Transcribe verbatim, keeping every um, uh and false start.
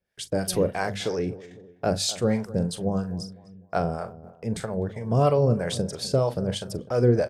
That's what actually uh, strengthens one's uh, internal working model and their sense of self and their sense of other, that